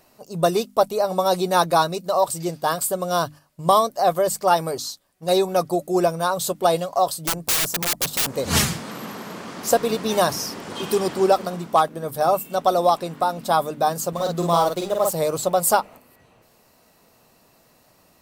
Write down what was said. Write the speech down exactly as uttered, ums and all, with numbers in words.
ibalik pati ang mga ginagamit na oxygen tanks ng mga Mount Everest climbers ngayong nagkukulang na ang supply ng oxygen para sa mga pasyente. Sa Pilipinas, itinutulak ng Department of Health na palawakin pa ang travel ban sa mga dumarating na pasahero sa bansa.